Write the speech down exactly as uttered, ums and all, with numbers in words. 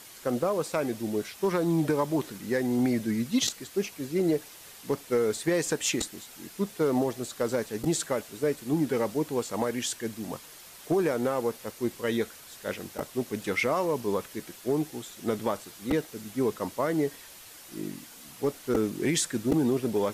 скандала сами думают, что же они не доработали. Я не имею в виду юридически, с точки зрения вот, связи с общественностью. И тут можно сказать, одни скажут, вы знаете, ну не доработала сама Рижская дума. Коли она вот такой проект, скажем так, ну поддержала, был открытый конкурс на двадцать лет, победила компания. И вот Рижской думе нужно было